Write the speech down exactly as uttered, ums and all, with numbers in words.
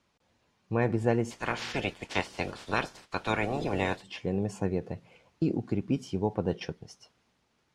Мы обязались расширить участие государств, которые не являются членами Совета, и укрепить его подотчетность.